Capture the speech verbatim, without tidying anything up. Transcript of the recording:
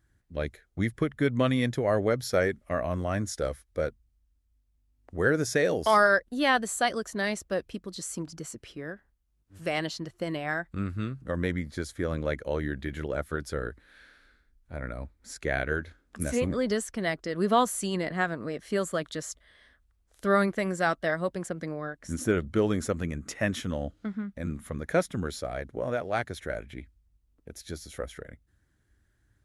Like, we've put good money into our website, our online stuff, but where are the sales? Or, yeah, the site looks nice, but people just seem to disappear, vanish into thin air. Mm-hmm. Or maybe just feeling like all your digital efforts are, I don't know, scattered. Faintly disconnected. We've all seen it, haven't we? It feels like just throwing things out there, hoping something works. Instead of building something intentional, mm-hmm. and from the customer side, well, that lack of strategy, it's just as frustrating.